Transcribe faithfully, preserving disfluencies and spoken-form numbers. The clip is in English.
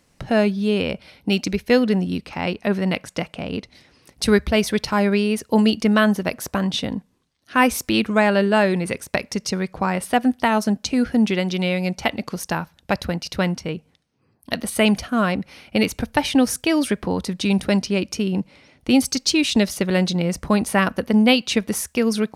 per year need to be filled in the U K over the next decade to replace retirees or meet demands of expansion. High-speed rail alone is expected to require seven thousand two hundred engineering and technical staff by twenty twenty. At the same time, in its Professional Skills Report of June twenty eighteen, the Institution of Civil Engineers points out that the nature of the skills